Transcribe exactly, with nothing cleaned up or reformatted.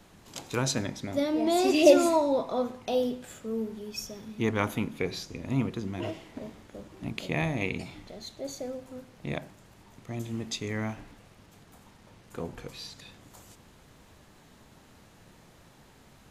Did I say next month? The yes, middle of April, you said. Yeah, but I think first. Yeah. Anyway, it doesn't matter. Okay. Just for silver. Yeah. Brandon Matera, Gold Coast.